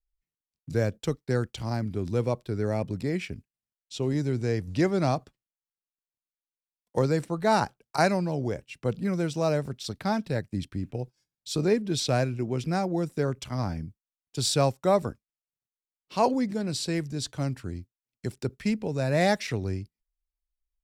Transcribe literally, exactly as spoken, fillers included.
that took their time to live up to their obligation. So either they've given up or they forgot. I don't know which. But, you know, there's a lot of efforts to contact these people. So they've decided it was not worth their time to self-govern. How are we going to save this country if the people that actually